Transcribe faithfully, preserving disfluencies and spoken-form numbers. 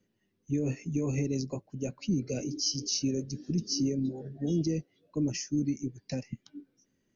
Yoherezwa kujya kwiga icyiciro gikurikiye mu rwunge rw'amashuri i Butare.